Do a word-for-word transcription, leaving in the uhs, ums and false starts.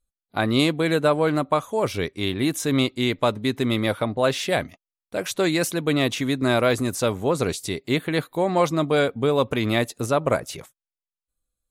Они были довольно похожи и лицами, и подбитыми мехом плащами. Так что, если бы не очевидная разница в возрасте, их легко можно бы было принять за братьев.